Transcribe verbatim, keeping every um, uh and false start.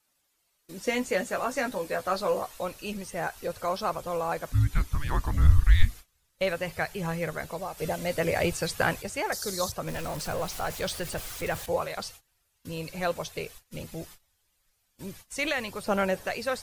Sen sijaan siellä asiantuntijatasolla on ihmisiä, jotka osaavat olla aika pyytettäviä, aika nöyriä. Eivät ehkä ihan hirveän kovaa pidä meteliä itsestään. Ja siellä kyllä johtaminen on sellaista, että jos et sä pidä puolias, niin helposti, niin kuin, silleen niin kuin sanon, että isoissa